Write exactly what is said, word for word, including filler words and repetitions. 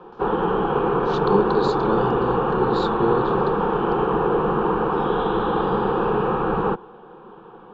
Что-то странное происходит.